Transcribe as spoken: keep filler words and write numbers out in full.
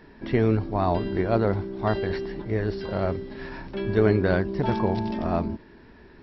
Tune while the other harpist is uh, doing the typical um,